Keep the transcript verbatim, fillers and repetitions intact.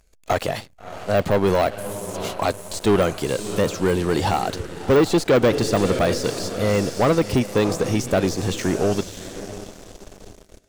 Okay, they're probably like, I still don't get it. That's really, really hard. But let's just go back to some of the basics. And one of the key things that he studies in history all the